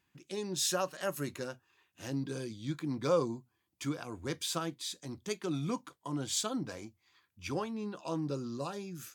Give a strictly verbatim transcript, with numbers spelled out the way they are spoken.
in South Africa, and uh, you can go to our websites and take a look on a Sunday, join in on the live